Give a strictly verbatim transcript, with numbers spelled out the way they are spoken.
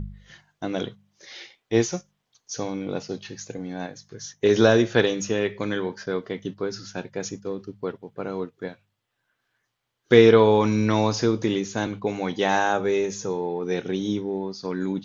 Ándale. Eso son las ocho extremidades, pues. Es la diferencia de- con el boxeo que aquí puedes usar casi todo tu cuerpo para golpear. Pero no se utilizan como llaves o derribos o luchas.